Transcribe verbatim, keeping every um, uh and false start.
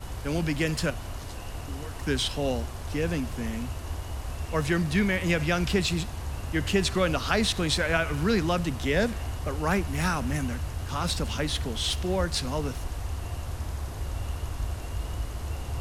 then we'll begin to work this whole giving thing. Or if you're do you have young kids, you, your kids grow into high school, you say, I really love to give, but right now, man, the cost of high school sports and all the